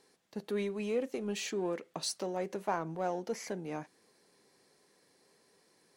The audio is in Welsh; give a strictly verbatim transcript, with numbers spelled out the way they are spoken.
Dydw i wir ddim yn siŵr os dylai dy fam weld y lluniau.